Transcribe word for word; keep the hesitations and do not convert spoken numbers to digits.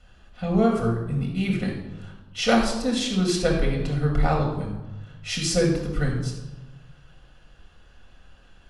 However, in the evening, just as she was stepping into her palanquin, she said to the prince,